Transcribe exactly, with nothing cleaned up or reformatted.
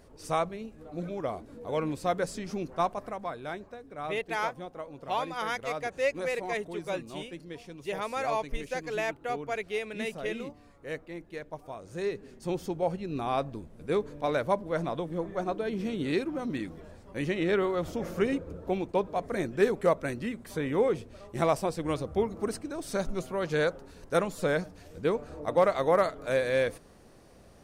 sabem murmurar. Agora não sabem se juntar para trabalhar integrado. बेटा, हम अहाँ के कतेक बेर कहि चुकल छी जे हमर ऑफिसक लैपटॉप पर गेम नहीं खेलू. É quem que é para fazer são subordinados, entendeu? Para levar para o governador, porque o governador é engenheiro, meu amigo. É engenheiro, eu, eu sofri como todo para aprender o que eu aprendi, o que sei hoje, em relação à segurança pública, por isso que deu certo meus projetos, deram certo, entendeu? Agora, agora é, é